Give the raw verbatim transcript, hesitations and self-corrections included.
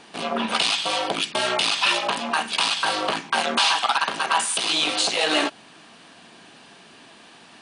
I see you chillin'.